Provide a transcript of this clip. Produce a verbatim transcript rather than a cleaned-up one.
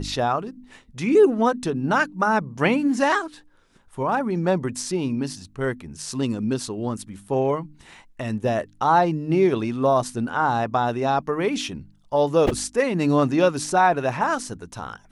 shouted. "Do you want to knock my brains out?" For I remembered seeing Missus Perkins sling a missile once before, and that I nearly lost an eye by the operation, although standing on the other side of the house at the time.